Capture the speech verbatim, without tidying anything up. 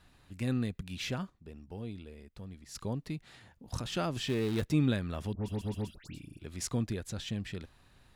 ארגן פגישה בין בוי לטוני ויסקונטי, הוא חשב שיתאים להם לעבוד, כי לויסקונטי יצא שם של